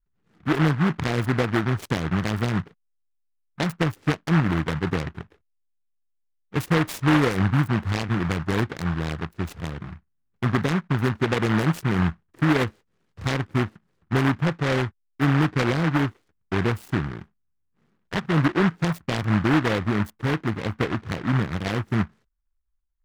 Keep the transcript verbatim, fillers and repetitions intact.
Die Energiepreise dagegen steigen rasant. Was das für Anleger bedeutet. Es fällt schwer, in diesen Tagen über Geldanlage zu schreiben. In Gedanken sind wir bei den Menschen in Kiew, Kharkiv, Melitopol, in Mykolajiw oder Sumy. Auch wenn die unfassbaren Bilder, die uns täglich aus der Ukraine erreichen,